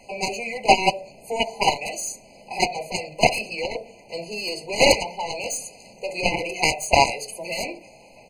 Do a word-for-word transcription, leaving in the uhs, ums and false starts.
and measure your dog for a harness. I have my friend Buddy here, and he is wearing a harness that we already had sized for him.